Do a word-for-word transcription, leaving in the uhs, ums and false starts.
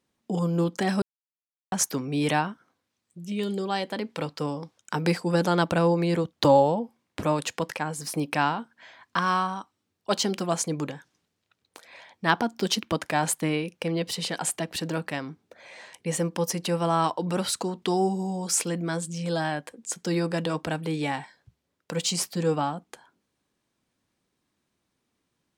U nultého podcastu Míra. Díl nula je tady proto, abych uvedla na pravou míru to, proč podcast vzniká a o čem to vlastně bude. Nápad točit podcasty ke mně přišel asi tak před rokem, kdy jsem pociťovala obrovskou touhu s lidma sdílet, co to yoga doopravdy je, proč ji studovat